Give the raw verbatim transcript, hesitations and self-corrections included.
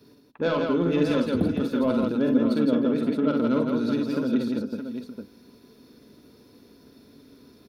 veoauto juhi esialgsete ütluste kohaselt ja veendunult sõiduauto riskiks ületamise ohtluse sõitjatele lihtsalt.